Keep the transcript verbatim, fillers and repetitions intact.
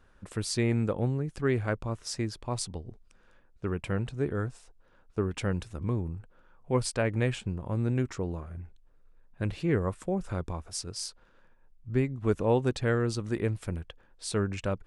foreseen the only three hypotheses possible: the return to the Earth, the return to the Moon, or stagnation on the neutral line. And here a fourth hypothesis, big with all the terrors of the infinite, surged up